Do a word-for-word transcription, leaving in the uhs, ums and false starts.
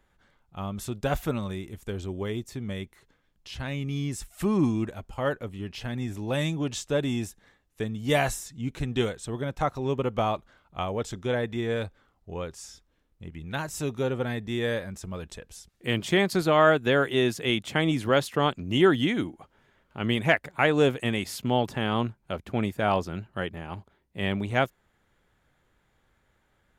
Um, so definitely, if there's a way to make Chinese food a part of your Chinese language studies, then yes, you can do it. So we're going to talk a little bit about uh, what's a good idea, what's maybe not so good of an idea, and some other tips. And chances are there is a Chinese restaurant near you. I mean, heck, I live in a small town of twenty thousand right now, and we have